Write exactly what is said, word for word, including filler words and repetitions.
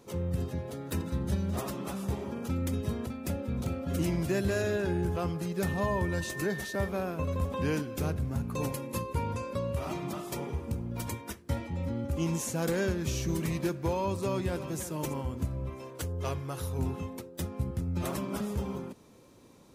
این دل غم دیده حالش به شود، دل بد مکن غم مخور. این سر شوریده باز آید به سامان، غم مخور.